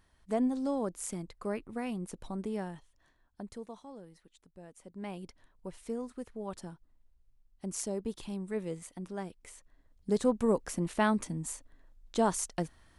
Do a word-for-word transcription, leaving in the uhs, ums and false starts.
Then the Lord sent great rains upon the earth, until the hollows which the birds had made were filled with water, and so became rivers and lakes, little brooks and fountains, just as